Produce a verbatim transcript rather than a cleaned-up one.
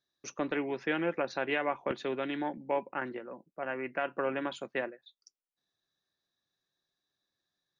Sus contribuciones las haría bajo el seudónimo Bob Angelo, para evitar problemas sociales.